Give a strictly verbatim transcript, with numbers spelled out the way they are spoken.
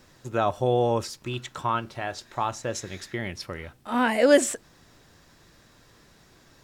the whole speech contest process and experience for you? Uh, it was